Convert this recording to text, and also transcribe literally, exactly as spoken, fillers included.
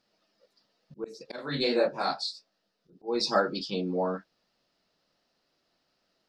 With every day that passed, the boy's heart became more